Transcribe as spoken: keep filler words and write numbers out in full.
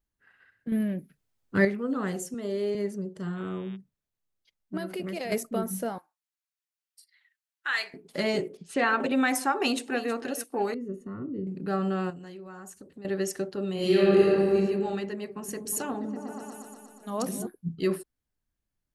Hum. Aí ele falou, não, é isso mesmo e tal. Mas Aí o eu que fiquei que mais é a tranquila. expansão? Ai, é, você abre mais sua mente para ver outras coisas, sabe? Igual na, na ayahuasca, a primeira vez que eu tomei, eu, eu vivi o momento da minha concepção. Nossa, Eu